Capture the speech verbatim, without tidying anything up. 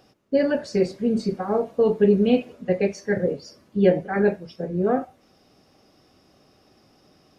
Té l'accés principal pel primer d'aquests carrers i entrada posterior.